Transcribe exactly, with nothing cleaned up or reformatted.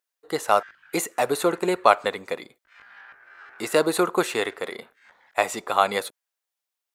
के साथ इस एपिसोड के लिए पार्टनरिंग करी। इस एपिसोड को शेयर करें। ऐसी कहानियाँ